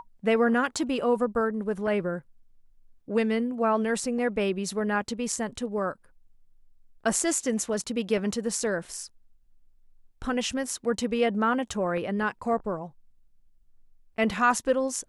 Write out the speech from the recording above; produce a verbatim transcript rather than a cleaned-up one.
They were not to be overburdened with labor. Women, while nursing their babies, were not to be sent to work. Assistance was to be given to the serfs. Punishments were to be admonitory and not corporal. And hospitals,